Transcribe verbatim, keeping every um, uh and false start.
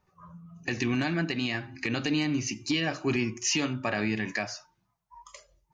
El tribunal mantenía que no tenía ni siquiera jurisdicción para oír el caso.